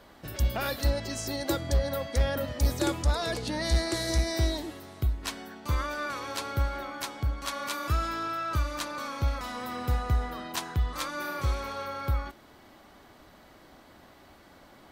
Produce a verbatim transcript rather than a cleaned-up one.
A gente se dá bem, não quero que se afaste.